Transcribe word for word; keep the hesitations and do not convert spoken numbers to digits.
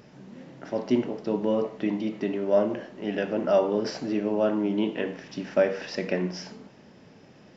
fourteen October twenty twenty one, eleven hours, Zero one minute and fifty five Seconds.